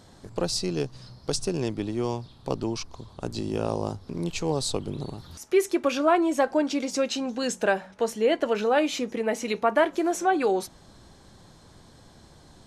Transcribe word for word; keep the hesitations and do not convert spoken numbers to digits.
Просили постельное белье, подушку, одеяло. Ничего особенного. Списки пожеланий закончились очень быстро. После этого желающие приносили подарки на свое усмотрение.